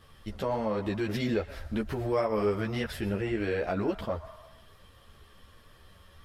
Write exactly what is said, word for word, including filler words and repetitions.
habitants des deux villes de pouvoir venir sur une rive à l'autre.